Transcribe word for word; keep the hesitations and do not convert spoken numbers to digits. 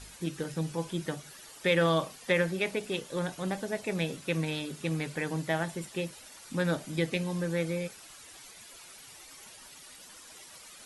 poquitos, un poquito. Pero, pero fíjate que una, una cosa que me, que me, que me preguntabas es que, bueno, yo tengo un bebé de